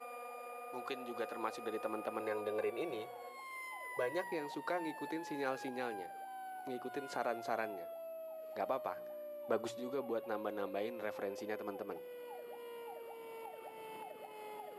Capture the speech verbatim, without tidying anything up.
mungkin juga termasuk dari teman-teman yang dengerin ini, banyak yang suka ngikutin sinyal-sinyalnya, ngikutin saran-sarannya. Gak apa-apa, bagus juga buat nambah-nambahin referensinya teman-teman.